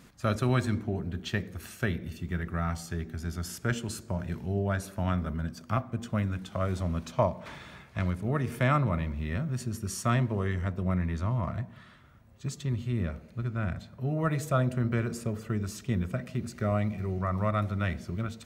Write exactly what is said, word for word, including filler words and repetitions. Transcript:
So it's always important to check the feet if you get a grass seed, because there's a special spot you always find them, and it's up between the toes on the top. And we've already found one in here. This is the same boy who had the one in his eye. Just in here, look at that. Already starting to embed itself through the skin. If that keeps going, it'll run right underneath. So we're going to